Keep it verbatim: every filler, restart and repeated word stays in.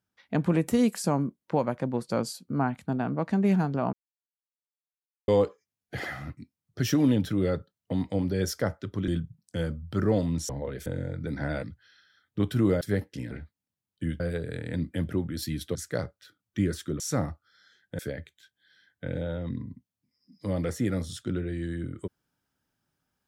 en politik som påverkar bostadsmarknaden. Vad kan det handla om? Ja, personligen tror jag att om, om det är skattepolitik eh, broms har eh, den här, då tror jag att utvecklingen ut eh, en, en progressiv skatt, det skulle ha effekt. Eh, å andra sidan så skulle det ju